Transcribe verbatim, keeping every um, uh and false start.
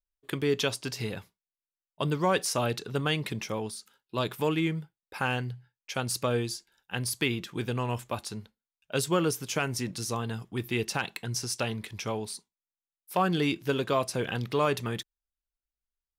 can be adjusted here. On the right side are the main controls like volume, pan, transpose and speed with an on-off button, as well as the transient designer with the attack and sustain controls. Finally, the legato and glide mode